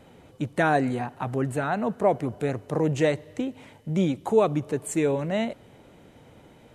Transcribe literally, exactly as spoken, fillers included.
Italia a Bolzano proprio per progetti di coabitazione